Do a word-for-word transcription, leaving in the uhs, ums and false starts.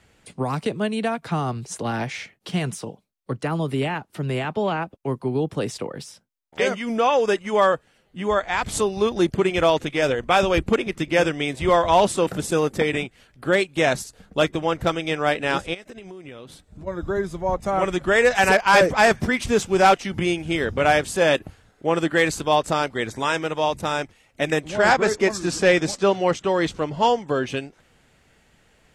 It's rocketmoney.com slash cancel. Or download the app from the Apple app or Google Play stores. And you know that you are you are absolutely putting it all together. And by the way, putting it together means you are also facilitating great guests like the one coming in right now, Anthony Munoz. One of the greatest of all time. One of the greatest, and I, I, I have preached this without you being here, but I have said one of the greatest of all time, greatest lineman of all time. And then one Travis great, gets to say the Still More Stories from Home version.